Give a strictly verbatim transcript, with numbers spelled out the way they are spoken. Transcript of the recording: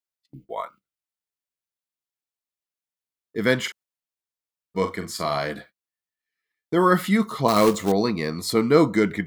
He won. Eventually, book inside. There were a few clouds rolling in, so no good could